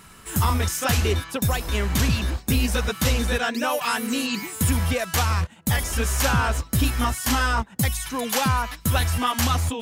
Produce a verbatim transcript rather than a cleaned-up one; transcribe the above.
I'm excited to write and read. These are the things that I know I need to get by. Exercise, keep my smile extra wide, flex my muscles.